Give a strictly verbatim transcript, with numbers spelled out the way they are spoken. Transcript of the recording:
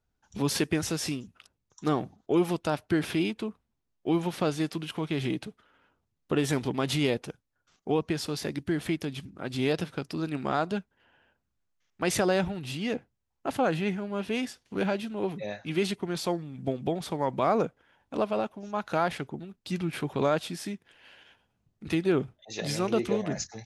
você pensa assim, não, ou eu vou estar perfeito, ou eu vou fazer tudo de qualquer jeito. Por exemplo, uma dieta. Ou a pessoa segue perfeito a di- a dieta, fica toda animada, mas se ela erra um dia, ela fala, já errei uma vez, vou errar de novo. É, Em vez de comer só um bombom, só uma bala, ela vai lá com uma caixa, com um quilo de chocolate e se, entendeu? já nem Desanda liga tudo. mais, né?